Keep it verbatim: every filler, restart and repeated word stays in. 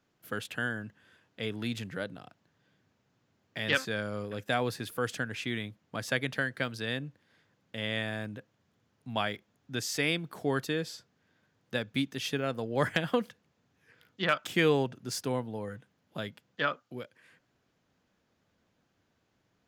first turn a Legion Dreadnought. And yep. so, like, that was his first turn of shooting. My second turn comes in, and my the same Cortis that beat the shit out of the Warhound yeah. killed the Stormlord. Like, yep. Wh-